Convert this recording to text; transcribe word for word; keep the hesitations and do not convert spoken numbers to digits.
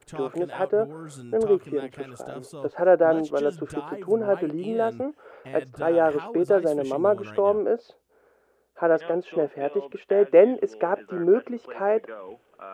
Bedürfnis hatte, einen Requiem zu schreiben. Das hat er dann, weil er zu viel zu tun hatte, liegen lassen. Als drei Jahre später seine Mama gestorben ist, hat er es ganz schnell fertiggestellt, denn es gab die Möglichkeit,